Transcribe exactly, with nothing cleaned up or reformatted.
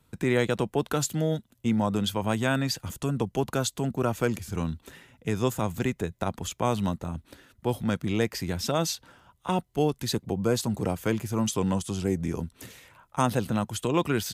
Συγχαρητήρια για το podcast μου. Είμαι ο Αντώνης Βαβαγιάννης. Αυτό είναι το podcast των Κουραφέλκυθρων. Εδώ θα βρείτε τα αποσπάσματα που έχουμε επιλέξει για σας από τις εκπομπές των Κουραφέλκυθρων στο Νόστος Radio. Αν θέλετε να ακούσετε ολόκληρες τις